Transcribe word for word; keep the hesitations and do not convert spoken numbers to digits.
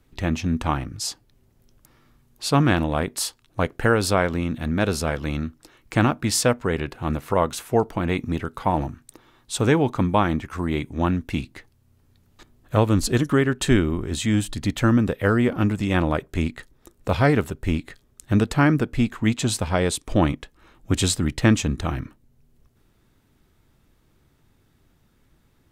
tension times. Some analytes, like paraxylene and metaxylene, cannot be separated on the frog's four point eight meter column, so they will combine to create one peak. Elvin's Integrator two is used to determine the area under the analyte peak, the height of the peak, and the time the peak reaches the highest point, which is the retention time.